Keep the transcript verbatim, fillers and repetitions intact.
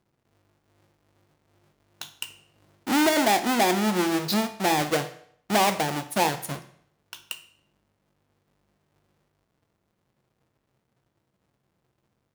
Nne na nna m riri ji na agwa n'abalị tata.